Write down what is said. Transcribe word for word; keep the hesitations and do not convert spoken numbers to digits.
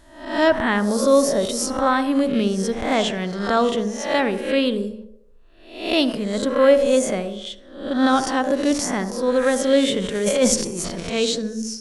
Her plan was also to supply him with means of pleasure and indulgence very freely, thinking that a boy of his age would not have the good sense or the resolution to resist these temptations.